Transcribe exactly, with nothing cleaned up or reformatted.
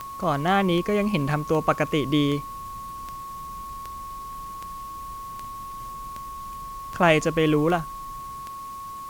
ก่อนหน้านี้ก็ยังเห็นทำตัวปกติดีใครจะไปรู้ล่ะ